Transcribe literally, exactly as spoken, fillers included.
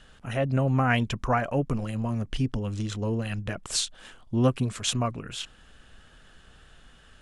I had no mind to pry openly among the people of these lowland depths, looking for smugglers.